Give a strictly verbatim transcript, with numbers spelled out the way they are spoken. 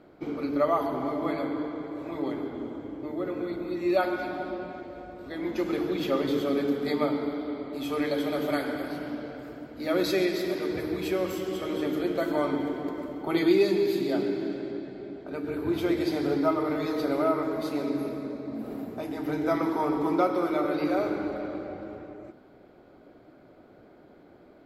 Un trabajo muy bueno, muy bueno, muy bueno, muy, muy didáctico, porque hay mucho prejuicio a veces sobre este tema y sobre las zonas francas. Y a veces a los prejuicios solo se enfrenta con, con evidencia. A los prejuicios hay que enfrentarlos con evidencia, la verdad no es reciente. Hay que enfrentarlos con, con datos de la realidad.